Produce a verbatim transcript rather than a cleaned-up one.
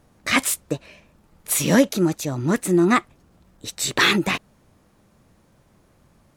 勝つって強い気持ちを持つのが一番大事。